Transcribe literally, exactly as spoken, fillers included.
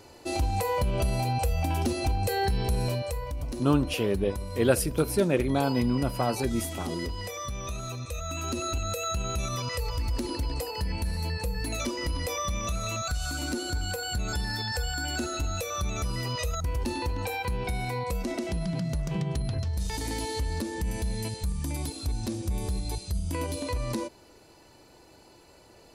Non cede e la situazione rimane in una fase di stallo.